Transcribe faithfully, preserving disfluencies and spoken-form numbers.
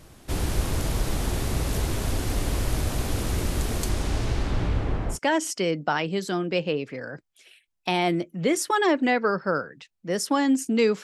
Disgusted by his own behavior. And this one I've never heard. This one's new